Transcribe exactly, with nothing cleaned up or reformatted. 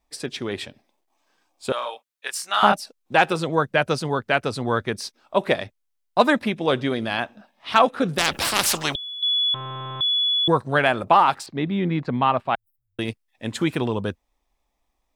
situation. So it's not, that doesn't work, that doesn't work, that doesn't work. It's, okay, other people are doing that. How could that possibly work right out of the box? Maybe you need to modify and tweak it a little bit